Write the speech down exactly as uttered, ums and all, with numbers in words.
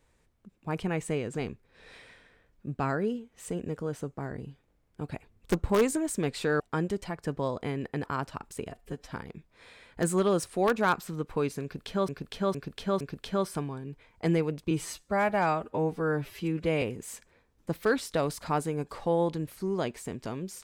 Why can't I say his name? Bari? Saint Nicholas of Bari. Okay. The poisonous mixture undetectable in an autopsy at the time. As little as four drops of the poison could kill, could kill, could kill, could kill someone, and they would be spread out over a few days. The first dose causing a cold and flu-like symptoms,